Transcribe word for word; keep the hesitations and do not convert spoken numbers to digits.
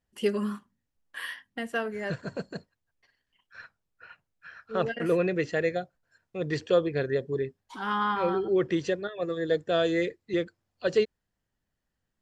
थी वो। ऐसा हो गया था। हाँ, हम बस। लोगों ने बेचारे का डिस्टर्ब भी कर दिया पूरे। हाँ। वो टीचर ना, मतलब मुझे लगता है ये ये अच्छा